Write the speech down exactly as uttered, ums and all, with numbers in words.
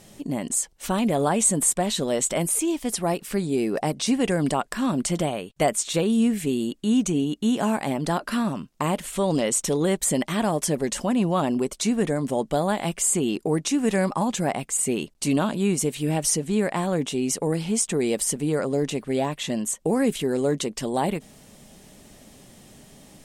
Maintenance. Find a licensed specialist and see if it's right for you at Juvederm dot com today. That's J U V E D E R M dot com. Add fullness to lips in adults over twenty-one with Juvederm Volbella X C or Juvederm Ultra X C. Do not use if you have severe allergies or a history of severe allergic reactions, or if you're allergic to lidocaine.